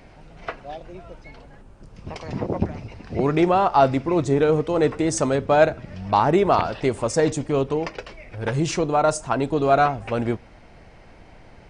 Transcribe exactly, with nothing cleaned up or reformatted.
ઓરડીમાં આ દીપડો જઈ રહ્યો હતો અને તે સમય પર બારીમાં તે ફસાઈ ચૂક્યો હતો. રહીશો દ્વારા, સ્થાનિકો દ્વારા, વન વિભાગ